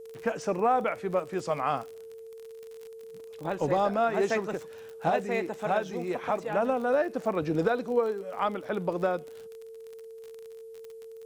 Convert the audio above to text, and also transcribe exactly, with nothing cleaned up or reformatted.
الكأس الرابع في في صنعاء. أوباما يشرب. هذه هذه حرب. لا لا لا لا يتفرجون، لذلك هو عامل حلف بغداد